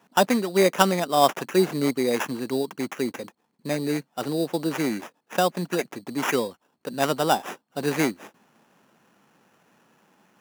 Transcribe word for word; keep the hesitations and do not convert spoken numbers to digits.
I think that we are coming at last to treat inebriation as it ought to be treated, namely, as an awful disease, self-inflicted to be sure, but nevertheless, a disease.